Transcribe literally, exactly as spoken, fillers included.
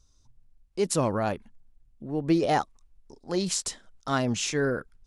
It's all right. We'll be at least, I am sure,